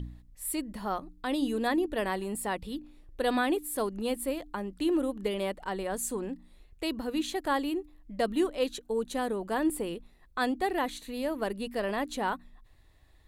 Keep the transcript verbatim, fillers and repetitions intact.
सिद्ध आणि युनानी प्रणालींसाठी प्रमाणित संज्ञेचे अंतिम रूप देण्यात आले असून ते भविष्यकालीन डब्ल्यूएचओच्या रोगांचे आंतरराष्ट्रीय वर्गीकरणाच्या